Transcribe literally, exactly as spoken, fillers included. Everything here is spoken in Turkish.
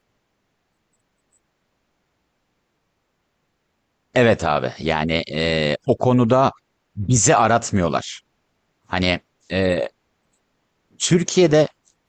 Evet abi yani e, o konuda bizi aratmıyorlar. Hani e, Türkiye'de